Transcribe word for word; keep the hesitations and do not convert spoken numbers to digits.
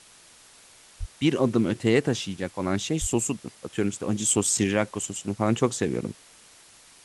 bir adım öteye taşıyacak olan şey sosudur. Atıyorum işte acı sos, Sriracha sosunu falan çok seviyorum.